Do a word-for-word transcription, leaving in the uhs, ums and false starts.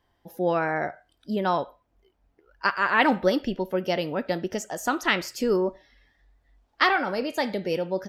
for, you know, I, I don't blame people for getting work done, because sometimes too, I don't know, maybe it's like debatable